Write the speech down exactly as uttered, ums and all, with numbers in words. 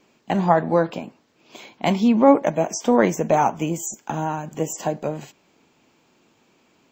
and hardworking. And he wrote about stories about these uh, this type of